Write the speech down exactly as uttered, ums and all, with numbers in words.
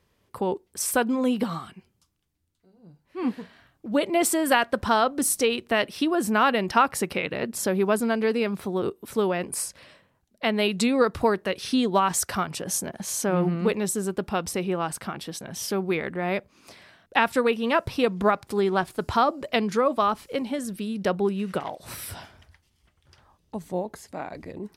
quote, suddenly gone. Hmm. Witnesses at the pub state that he was not intoxicated, so he wasn't under the influ- influence. And they do report that he lost consciousness. So mm-hmm. witnesses at the pub say he lost consciousness. So weird, right? After waking up, he abruptly left the pub and drove off in his V W Golf. A Volkswagen.